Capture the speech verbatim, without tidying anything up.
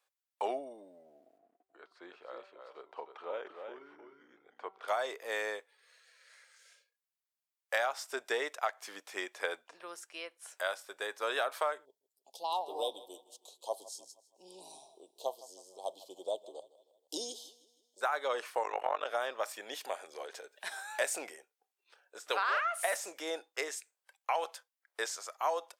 Oh, jetzt sehe ich eigentlich unsere Top drei. Top drei, äh, erste Date-Aktivitäten. Los geht's. Erste Date, soll ich anfangen? Klar. Ready, big Kaffeeseason. Kaffeeseason habe ich mir Gedanken gemacht. Ich sage euch von vornherein, was ihr nicht machen solltet. Essen gehen. Ist was? Essen gehen ist out. Ist es out.